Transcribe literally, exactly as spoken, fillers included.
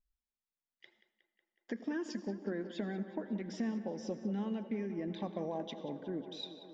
The classical groups are important examples of non-abelian topological groups.